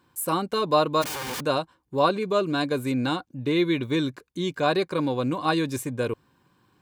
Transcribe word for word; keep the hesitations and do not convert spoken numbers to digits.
Santa ಬಾರ್ಬರಾದ volleyball ಮ್ಯಾಗಜೀನ್ನ David Wilk ಈ ಕಾರ್ಯಕ್ರಮವನ್ನು ಆಯೋಜಿಸಿದ್ದರು.